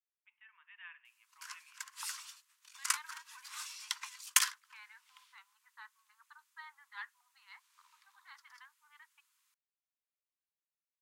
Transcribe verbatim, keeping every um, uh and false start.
Picture मजेदार नहीं है, प्रॉब्लम ये है। तो यार मैं थोड़ी बहुत देखी, कह रहे हो कि फैमिली के साथ मिलेंगे, पर उसमें जो जाट मूवी है उसमें कुछ ऐसे अडल्ट वगैरह